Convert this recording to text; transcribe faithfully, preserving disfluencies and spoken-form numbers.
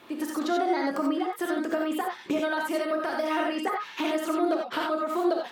Y te escucho ordenando comida, solo en tu camisa, viendo la acción de muerta de la risa. En nuestro mundo, amor profundo.